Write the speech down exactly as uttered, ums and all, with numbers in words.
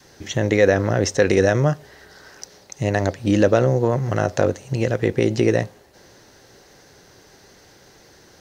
description ටික දැම්මා විස්තර ටික දැම්මා. එහෙනම් අපි ගිහිල්ලා බලමු මොනවද තව තියෙන්නේ කියලා අපේ page එකේ දැන්.